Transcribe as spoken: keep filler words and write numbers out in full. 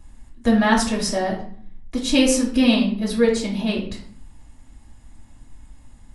The Master said, "The chase of gain is rich in hate."